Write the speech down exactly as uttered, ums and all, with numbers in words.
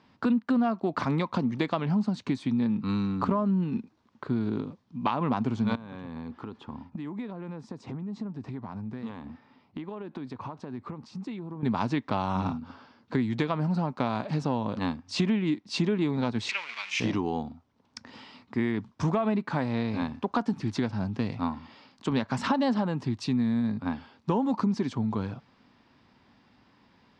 끈끈하고 강력한 유대감을 형성시킬 수 있는 음. 그런 그 마음을 만들어주는 거죠. 네, 그렇죠. 근데 여기에 관련해서 진짜 재밌는 실험들이 되게 많은데 네. 이거를 또 이제 과학자들이 그럼 진짜 이 호르몬이 맞을까? 음. 그 유대감을 형성할까 해서 네. 쥐를 지를 이용해 가지고 실험을 해봤는데 쥐로 그 북아메리카에 네. 똑같은 들쥐가 사는데 어. 좀 약간 산에 사는 들쥐는 네. 너무 금슬이 좋은 거예요.